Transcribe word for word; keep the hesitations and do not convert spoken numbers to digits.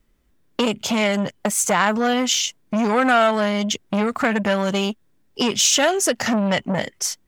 It can establish your knowledge, your credibility. It shows a commitment